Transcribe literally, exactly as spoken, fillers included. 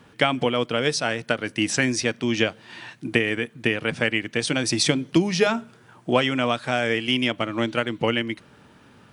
campo la otra vez a esta reticencia tuya de, de, de referirte. ¿Es una decisión tuya o hay una bajada de línea para no entrar en polémica?